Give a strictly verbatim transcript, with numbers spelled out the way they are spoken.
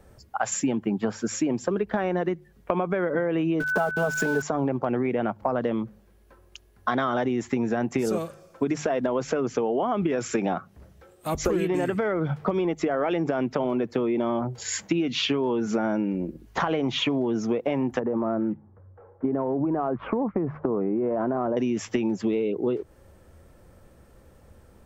a same thing, just the same. Somebody kind of did from a very early age start to sing the song them on the radio and I follow them and all of these things until so, we decide ourselves so we want to be a singer. So even in the very community of Rollington town, they do, you know, stage shows and talent shows, we enter them and, you know, win all trophies too, yeah, and all of these things we we